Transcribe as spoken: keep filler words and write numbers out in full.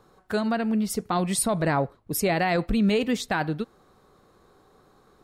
Câmara Municipal de Sobral. O Ceará é o primeiro estado do